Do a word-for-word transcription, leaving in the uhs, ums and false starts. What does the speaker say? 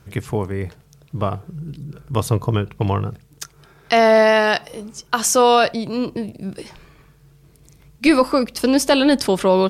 Hur får vi bara vad som kommer ut på morgonen? Eh, alltså... Gud vad sjukt, för nu ställer ni två frågor